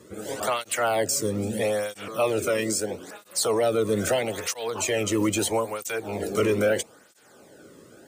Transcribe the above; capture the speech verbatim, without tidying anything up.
contracts and, and other things. And so rather than trying to control it and change it, we just went with it and put in the extra.